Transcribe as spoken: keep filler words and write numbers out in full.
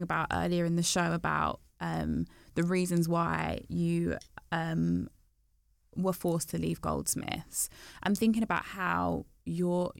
about earlier in the show about um, the reasons why you um, were forced to leave Goldsmiths. I'm thinking about how your